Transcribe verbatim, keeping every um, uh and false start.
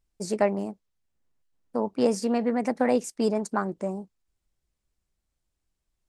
PhD करनी है, तो पीएचडी में भी मतलब थोड़ा एक्सपीरियंस मांगते हैं।